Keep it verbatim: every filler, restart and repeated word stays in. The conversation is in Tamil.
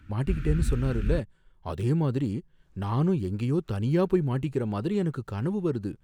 மாட்டிக்கிட்டேன்னு சொன்னாருல, அதே மாதிரி நானும் எங்கேயோ தனியா போய் மாட்டிக்கிற மாதிரி எனக்கு கனவு வருது.